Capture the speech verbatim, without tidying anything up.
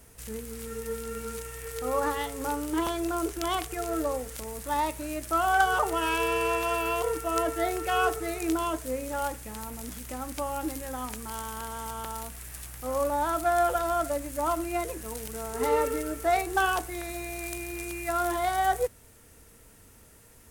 Ô hang mong hang mong slack you low so slack it for a while for sing a see my sweetheart come and she come for me long now. Oh lover, lover, you got me any gold. Have you taken my tea or have you